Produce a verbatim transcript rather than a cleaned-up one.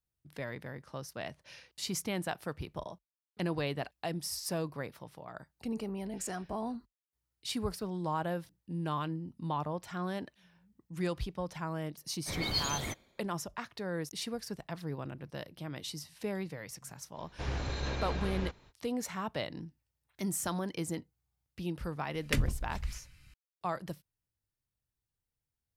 very, very close with. She stands up for people in a way that I'm so grateful for. Can you give me an example? She works with a lot of non-model talent, real people talent. She's street cast and also actors. She works with everyone under the gamut. She's very, very successful. But when things happen and someone isn't being provided the respect, or the